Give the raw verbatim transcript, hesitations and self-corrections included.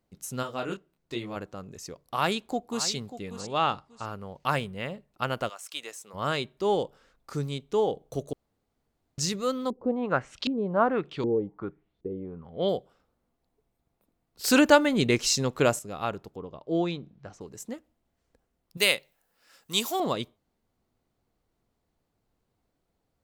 つながるって言われたんですよ。愛国心っていうのはあの愛ね、あなたが好きですの愛と国とここ自分の国が好きになる教育っていうのをするために歴史のクラスがあるところが多いんだそうですね。で、日本は